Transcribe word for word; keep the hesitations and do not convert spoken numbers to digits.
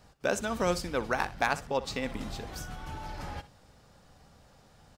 best known for hosting the Rat Basketball Championships.